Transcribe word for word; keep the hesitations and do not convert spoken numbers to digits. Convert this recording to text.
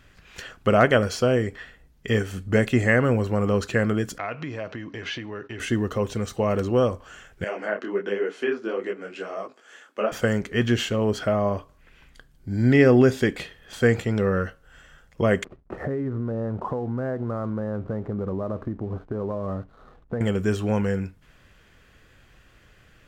But I gotta say, if Becky Hammon was one of those candidates, I'd be happy if she were if she were coaching a squad as well. Now I'm happy with David Fizdale getting a job, but I think it just shows how Neolithic thinking, or like caveman, Cro-Magnon man thinking that a lot of people still are, thinking that this woman